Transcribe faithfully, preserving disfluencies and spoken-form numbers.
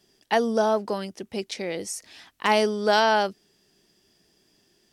I love going through pictures. I love